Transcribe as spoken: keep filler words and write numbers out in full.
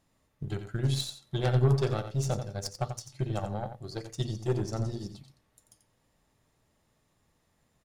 De plus, l'ergothérapie s'intéresse particulièrement aux activités des individus.